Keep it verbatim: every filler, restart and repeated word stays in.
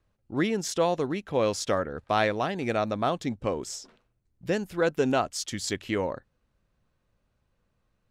Reinstall the recoil starter by aligning it on the mounting posts. Then thread the nuts to secure.